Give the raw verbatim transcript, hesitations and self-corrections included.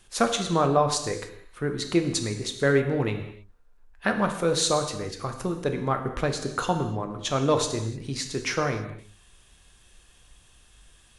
Such is my last stick, for it was given to me this very morning. At my first sight of it, I thought that it might replace the common one which I lost in an Easter train.